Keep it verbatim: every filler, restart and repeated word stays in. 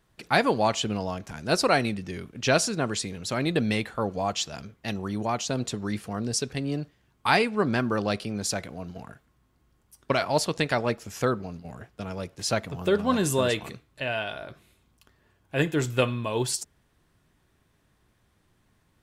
I haven't watched them in a long time. That's what I need to do. Jess has never seen them, so I need to make her watch them and rewatch them to reform this opinion. I remember liking the second one more, but I also think I like the third one more than I like the second the one. The third one is like, one. Uh, I think there's the most